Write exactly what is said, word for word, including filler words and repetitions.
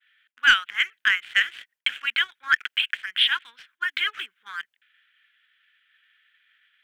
Well then, I says, if we don't want the picks and shovels, what do we want?